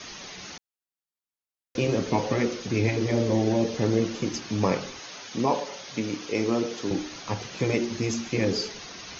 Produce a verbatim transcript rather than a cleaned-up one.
Inappropriate behavior lower primary kids might not be able to articulate these fears.